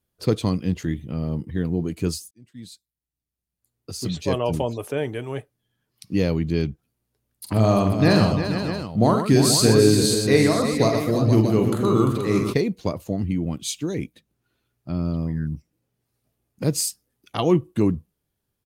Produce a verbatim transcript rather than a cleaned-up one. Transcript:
touch on entry um, here in a little bit because entry's a subjective. We spun off on the thing, didn't we? Yeah, we did. Uh, now, now, now, Marcus, Marcus says A R platform, he'll go curved. A K platform, he wants straight. Um, that's I would go